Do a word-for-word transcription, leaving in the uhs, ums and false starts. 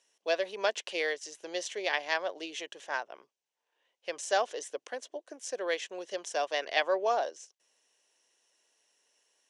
Whether he much cares is the mystery I haven't leisure to fathom. Himself is the principal consideration with himself, and ever was.